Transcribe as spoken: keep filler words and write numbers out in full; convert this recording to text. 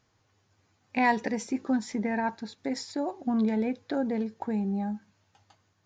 È altresì considerato spesso un dialetto del Quenya.